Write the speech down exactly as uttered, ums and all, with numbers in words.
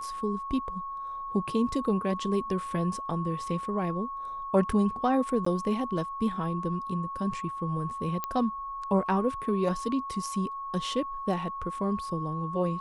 full of people who came to congratulate their friends on their safe arrival, or to inquire for those they had left behind them in the country from whence they had come, or out of curiosity to see a ship that had performed so long a voyage.